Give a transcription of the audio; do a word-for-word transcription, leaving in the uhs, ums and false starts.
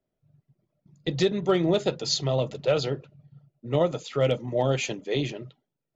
It didn't bring with it the smell of the desert, nor the threat of Moorish invasion.